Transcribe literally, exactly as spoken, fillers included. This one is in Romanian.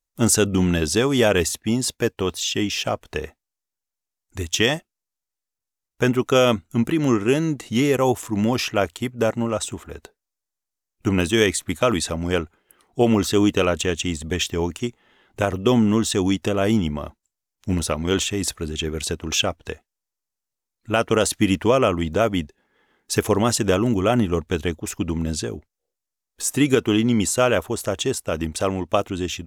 însă Dumnezeu i-a respins pe toți cei șapte. De ce? Pentru că, în primul rând, ei erau frumoși la chip, dar nu la suflet. Dumnezeu a explicat lui Samuel, omul se uită la ceea ce izbește ochii, dar Domnul se uită la inimă. unu Samuel șaisprezece, versetul șapte. Latura spirituală a lui David se formase de-a lungul anilor petrecuți cu Dumnezeu. Strigătul inimii sale a fost acesta din Psalmul patruzeci și